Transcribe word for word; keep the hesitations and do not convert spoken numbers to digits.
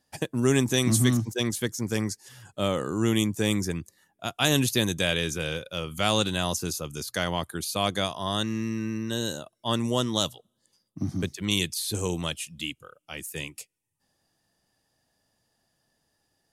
ruining things, mm-hmm. fixing things, fixing things, uh, ruining things. And I understand that that is a, a valid analysis of the Skywalker saga on uh, on one level. Mm-hmm. But to me, it's so much deeper, I think.